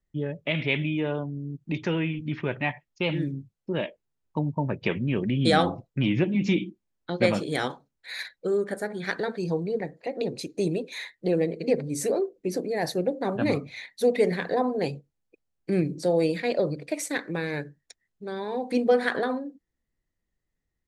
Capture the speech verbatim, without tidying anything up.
Thì, ờ, em thì em đi ờ, đi chơi đi phượt nha chứ Ừ, em tức là không không phải kiểu nhiều đi nghỉ hiểu. nghỉ dưỡng như chị. Ok, Dạ vâng. chị hiểu. Ừ, thật ra thì Hạ Long thì hầu như là các điểm chị tìm ý đều là những cái điểm nghỉ dưỡng, ví dụ như là suối nước nóng Dạ này, vâng. du thuyền Hạ Long này. Ừ, rồi hay ở những cái khách sạn mà nó Vinpearl Hạ Long.